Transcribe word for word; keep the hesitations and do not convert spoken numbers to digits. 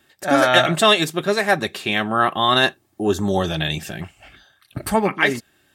Uh, it, I'm telling you, it's because it had the camera on it was more than anything. Probably. I,